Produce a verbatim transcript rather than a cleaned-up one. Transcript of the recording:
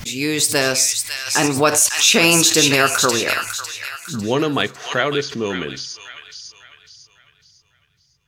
use this and what's changed in their career? One of my proudest moments